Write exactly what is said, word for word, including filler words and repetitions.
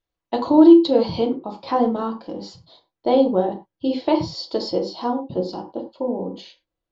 According to a hymn of Callimachus, they were Hephaestus's helpers at the forge.